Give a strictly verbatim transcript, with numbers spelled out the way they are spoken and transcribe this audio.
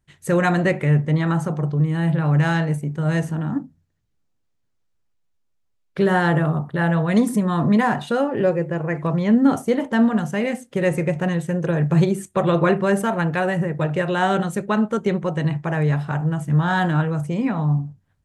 Seguramente que tenía más oportunidades laborales y todo eso, ¿no? Claro, claro, buenísimo. Mira, yo lo que te recomiendo, si él está en Buenos Aires, quiere decir que está en el centro del país, por lo cual podés arrancar desde cualquier lado. No sé cuánto tiempo tenés para viajar, una semana o algo así, o...